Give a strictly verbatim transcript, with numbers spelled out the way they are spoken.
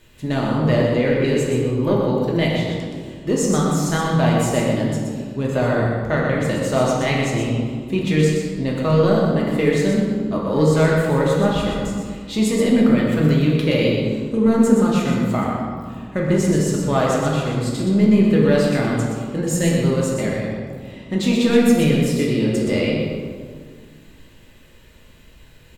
Know that there is a local connection. This month's Soundbite segment with our partners at Sauce Magazine features Nicola McPherson of Ozark Forest Mushrooms. She's an immigrant from the U K who runs a mushroom farm. Her business supplies mushrooms to many of the restaurants in the Saint Louis area. And she joins me in the studio today